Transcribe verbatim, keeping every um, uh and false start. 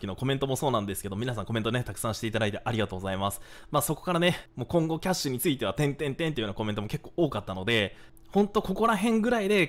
きのコメントもそうなんですけど、皆さんコメントね、たくさんしていただいてありがとうございます。まあそこからね、もう今後キャッシュについては点々点っていうようなコメントも結構多かったので、ほんとここら辺ぐらいで